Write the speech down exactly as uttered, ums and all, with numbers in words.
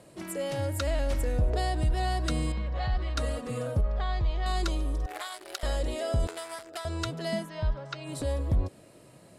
Tell, tell, tell, baby, baby, baby, baby, oh, honey, honey, honey, honey, oh, now I'm done the place of position.